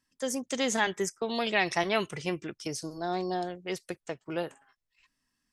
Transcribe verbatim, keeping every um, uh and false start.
Tan interesantes como el Gran Cañón, por ejemplo, que es una vaina espectacular.